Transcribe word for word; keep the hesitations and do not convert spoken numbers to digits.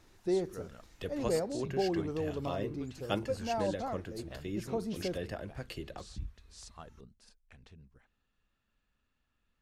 Der Postbote strömte herein und rannte so schnell er konnte zum Tresen und stellte ein Paket ab.